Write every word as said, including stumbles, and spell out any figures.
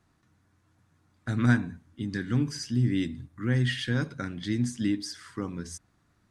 A man in a longsleeved gray shirt and jeans leaps from a